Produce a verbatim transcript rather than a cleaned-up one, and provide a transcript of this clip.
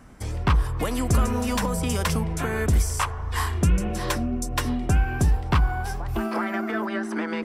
When you come, you gon' see your true purpose. Wind up your waist, me make